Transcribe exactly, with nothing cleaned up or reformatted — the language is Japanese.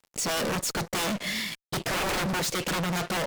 を作っていくようなしていければなと